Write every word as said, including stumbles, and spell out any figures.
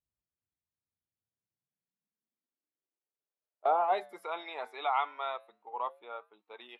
آآ عايز تسألني أسئلة عامة في الجغرافيا، في التاريخ،